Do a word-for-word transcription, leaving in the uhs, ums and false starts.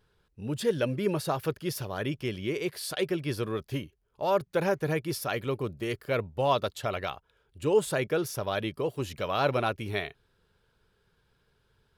مجھے لمبی مسافت کی سواری کے لیے ایک سائیکل کی ضرورت تھی اور طرح طرح کی سائیکلوں کو دیکھ کر بہت اچھا لگا جو سائیکل سواری کو خوشگوار بناتی ہیں۔